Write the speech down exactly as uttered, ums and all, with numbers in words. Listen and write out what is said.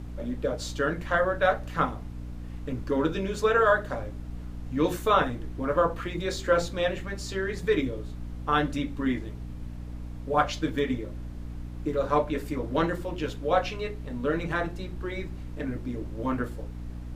dot stern chiro dot com and go to the newsletter archive, you'll find one of our previous stress management series videos on deep breathing. Watch the video. It'll help you feel wonderful just watching it and learning how to deep breathe, and it'll be wonderful.